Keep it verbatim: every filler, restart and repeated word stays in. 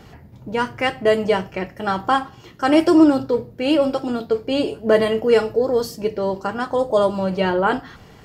jaket dan jaket. Kenapa? Karena itu menutupi untuk menutupi badanku yang kurus gitu. Karena kalau kalau mau jalan